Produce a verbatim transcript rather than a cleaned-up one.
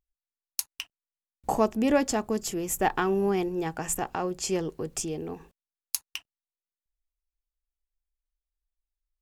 Koth biro chako chwe saa ang'wen nyaka saa auchiel otieno.